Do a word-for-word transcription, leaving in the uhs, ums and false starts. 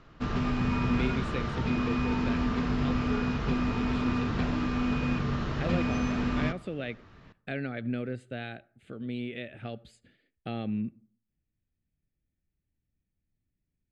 maybe saying something vocal that would alter those inhibitions in the I like all that. I also like, I don't know, I've noticed that for me, it helps um,